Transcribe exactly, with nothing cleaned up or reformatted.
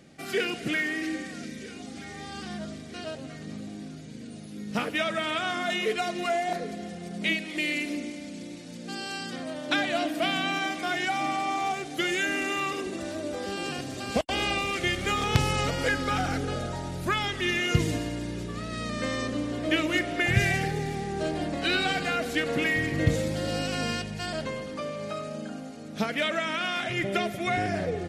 You please have your right of way in me. I offer my all to you, holding nothing back from you. Do with me, Lord, as you please. Have your right of way